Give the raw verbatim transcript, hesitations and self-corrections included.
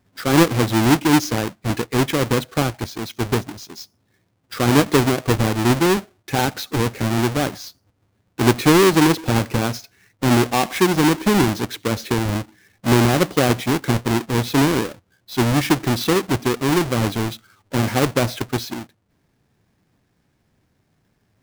TriNet has unique insight into H R best practices for businesses. TriNet does not provide legal, tax, or accounting advice. The materials in this podcast and the options and opinions expressed herein may not apply to your company or scenario, so you should consult with your own advisors on how best to proceed.